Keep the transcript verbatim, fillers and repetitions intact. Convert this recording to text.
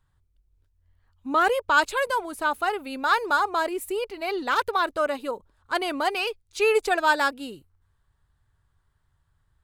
મારી પાછળનો મુસાફર વિમાનમાં મારી સીટને લાત મારતો રહ્યો અને મને ચીડ ચડવા લાગી.